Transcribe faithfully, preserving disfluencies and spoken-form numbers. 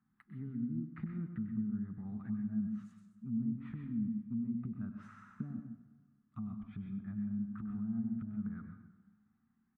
your new character variable and then make sure you make it that set option and then drag that in.